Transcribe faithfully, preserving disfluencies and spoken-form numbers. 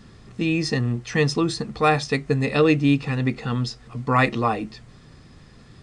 these in translucent plastic, then the L E D kind of becomes a bright light.